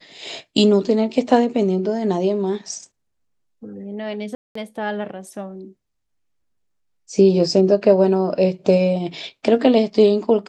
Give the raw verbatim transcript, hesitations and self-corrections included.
y no tener que estar dependiendo de nadie más. Bueno, en eso tienes toda la razón. Sí, yo siento que, bueno, este, creo que les estoy inculcando